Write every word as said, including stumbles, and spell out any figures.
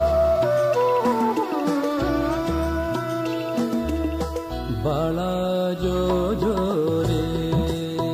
बाळा जो जो रे